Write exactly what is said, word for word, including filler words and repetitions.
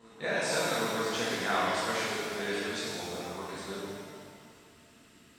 Yeah, it's definitely worth checking out, especially if it is reasonable and the work is good.